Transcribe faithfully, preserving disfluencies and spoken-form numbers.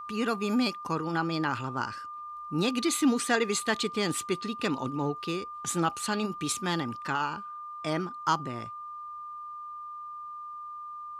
papírovými korunami na hlavách. Někdy si museli vystačit jen s pytlíkem od mouky s napsaným písmenem K, M a B.